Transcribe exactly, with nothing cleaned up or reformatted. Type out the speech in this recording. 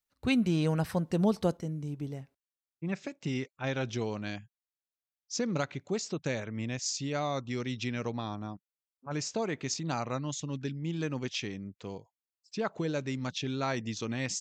Quindi una fonte molto attendibile. In effetti hai ragione. Sembra che questo termine sia di origine romana, ma le storie che si narrano sono del millenovecento. Sia quella dei macellai disonesti